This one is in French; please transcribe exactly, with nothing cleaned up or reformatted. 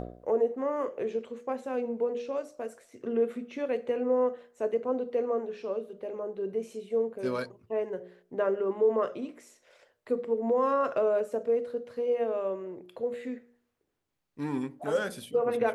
honnêtement, je trouve pas ça une bonne chose parce que si- le futur est tellement, ça dépend de tellement de choses, de tellement de décisions que C'est vrai. qu'on prenne dans le moment X, que pour moi, euh, ça peut être très euh, confus. Mhm. Parce que Ouais, c'est sûr, je parce que regarde